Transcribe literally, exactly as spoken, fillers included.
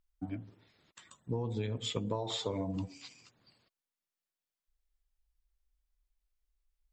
Lūdzu jūsu balsojumu.